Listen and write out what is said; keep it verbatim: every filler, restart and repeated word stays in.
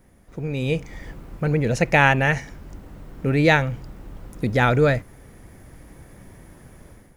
พรุ่งนี้มันเป็นหยุดราชการนะรู้หรือยังหยุดยาวด้วย